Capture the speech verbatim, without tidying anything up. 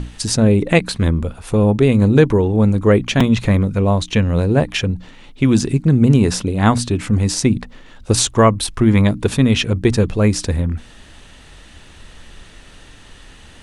to say ex-member for being a Liberal when the great change came at the last general election, he was ignominiously ousted from his seat, the scrubs proving at the finish a bitter place to him.